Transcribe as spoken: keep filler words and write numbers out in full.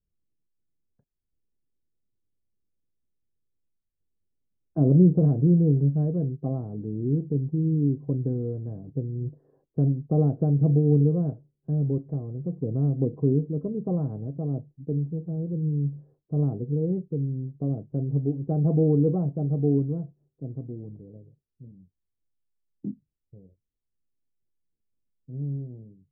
อ่าแล้วมีสถานที่หนึ่งคล้ายๆเป็นตลาดหรือเป็นที่คนเดินอ่ะเป็นจันตลาดจันทบูรณ์หรือว่าอ่าโบสถ์เก่านั้นก็สวยมากโบสถ์คริสต์แล้วก็มีตลาดนะตลาดเป็นคล้ายๆเป็นตลาดเล็กๆเป็นตลาดจันทบูจันทบูรณ์หรือว่าจันทบูรณ์ว่าจันทบูรณ์หรืออะไรเนี่ยอืมเอออืม